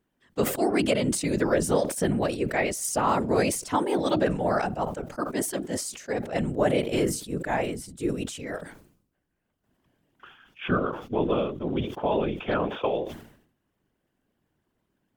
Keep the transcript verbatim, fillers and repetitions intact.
Before we get into the results and what you guys saw, Royce, tell me a little bit more about the purpose of this trip and what it is you guys do each year. Sure. Well, the, the Wheat Quality Council